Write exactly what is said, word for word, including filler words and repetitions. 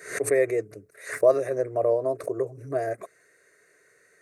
وفيّا جدًا، واضح إن المراهنات كلّهم